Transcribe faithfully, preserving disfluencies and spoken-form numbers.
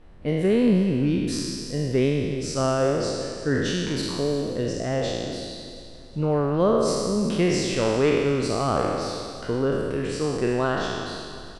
And then he weeps, and vain sighs, her cheek is cold as ashes. Nor love's own kiss shall wake those eyes to lift their silken lashes.